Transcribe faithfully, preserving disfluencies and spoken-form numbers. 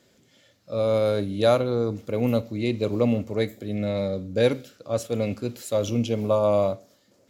iar împreună cu ei derulăm un proiect prin B E R D, astfel încât să ajungem la